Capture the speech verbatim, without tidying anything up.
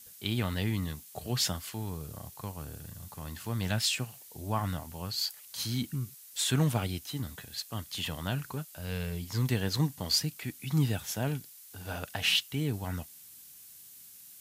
Et on a eu une grosse info euh, encore, euh, encore une fois, mais là sur Warner Bros. Qui, mm. selon Variety, donc c'est pas un petit journal quoi, euh, ils ont des raisons de penser que Universal va acheter Warner